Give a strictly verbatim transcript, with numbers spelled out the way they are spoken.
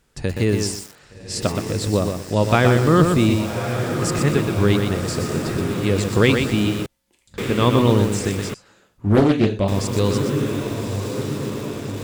to his stock as well. While Byron Murphy is kind of a great mix of the two. He has great feet, phenomenal instincts, really good ball skills.